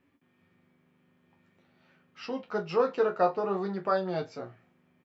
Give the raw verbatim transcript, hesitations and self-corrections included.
Шутка Джокера, которую вы не поймете.